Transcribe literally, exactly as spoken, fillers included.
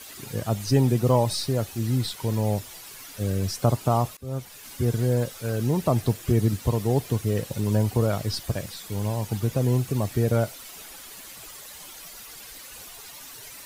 eh, aziende grosse acquisiscono eh, start-up per, eh, non tanto per il prodotto che non è ancora espresso, no? completamente, ma per